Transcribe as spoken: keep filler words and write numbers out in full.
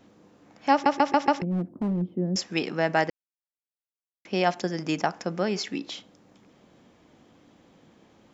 Health, health, health, health insurance rate whereby the pay after the deductible is reached.